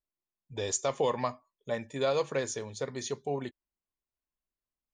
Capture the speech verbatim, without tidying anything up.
De esta forma, la entidad ofrece un servicio público